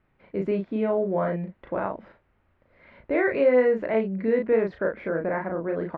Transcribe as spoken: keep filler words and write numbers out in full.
Ezekiel one twelve. There is a good bit of scripture that I have a really